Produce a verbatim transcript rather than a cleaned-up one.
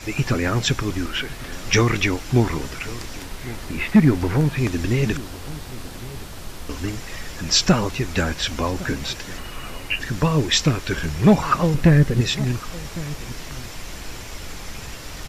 de Italiaanse producer Giorgio Moroder. Die studio bevond zich in de benedenbuilding, een staaltje Duitse bouwkunst. Het gebouw staat er nog altijd en is nu